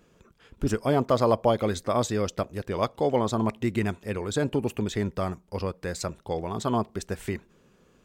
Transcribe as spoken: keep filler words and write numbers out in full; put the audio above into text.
Pysy ajan tasalla paikallisista asioista ja tilaa Kouvolan Sanomat diginä edulliseen tutustumishintaan osoitteessa kouvolansanomat piste fi.